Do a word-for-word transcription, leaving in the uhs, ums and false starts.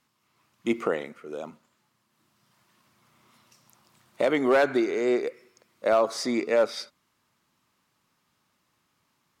be praying for them. Having read the A L C S